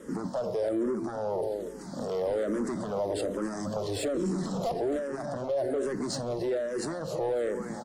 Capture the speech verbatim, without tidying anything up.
por parte del grupo, eh, obviamente que lo vamos a poner a disposición. Una de las primeras cosas que hice en el día de ayer fue